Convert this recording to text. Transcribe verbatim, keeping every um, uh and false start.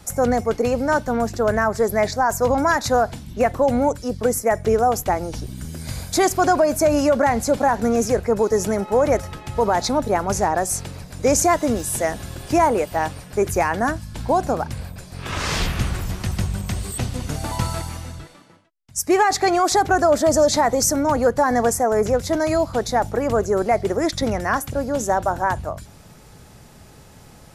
То не потрібно, тому що вона вже знайшла свого мачо, якому і присвятила останній хід. Чи сподобається її обранцю прагнення зірки бути з ним поряд? Побачимо прямо зараз. Десяте місце. Фіолета. Тетяна Котова. Співачка Нюша продовжує залишатись сумною та невеселою дівчиною, хоча приводів для підвищення настрою забагато.